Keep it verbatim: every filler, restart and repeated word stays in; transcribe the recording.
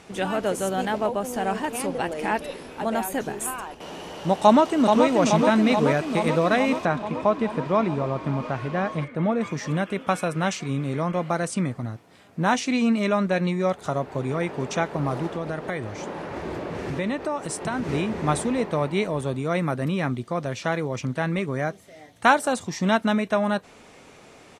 جهاد آزادانه و با صراحت صحبت کرد مناسب است. مقامات مطبوع واشنگتن میگوید که اداره تحقیقات فدرال ایالات متحده احتمال خشونت پس از نشر این اعلان را بررسی میکند. نشر این اعلان در نیویورک خرابکاری‌های کوچک و محدود را در پی داشت. بنتا استندلی، مسئول اتحادیه آزادی‌های مدنی آمریکا در شهر واشنگتن میگوید ترس از خشونت نمیتواند